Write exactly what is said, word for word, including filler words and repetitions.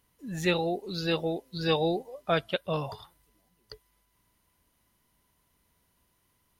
zéro zéro zéro à Cahors